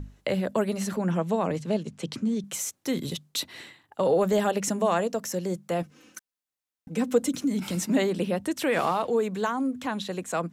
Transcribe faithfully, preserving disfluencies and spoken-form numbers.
eh, organisationen har varit väldigt teknikstyrt. Och, och vi har liksom varit också lite på teknikens möjligheter tror jag. Och ibland kanske liksom